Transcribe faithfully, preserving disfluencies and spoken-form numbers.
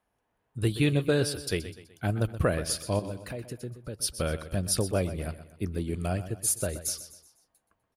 The university and the press are located in Pittsburgh, Pennsylvania, in the United States.